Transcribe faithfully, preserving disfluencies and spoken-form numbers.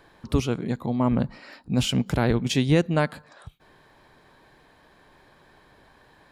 kulturze, jaką mamy w naszym kraju, gdzie jednak